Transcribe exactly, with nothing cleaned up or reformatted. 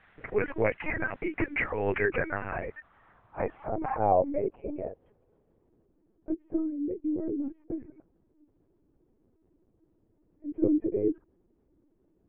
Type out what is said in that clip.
with what cannot be controlled or denied, I somehow making it a sign that you are less than. And so in today's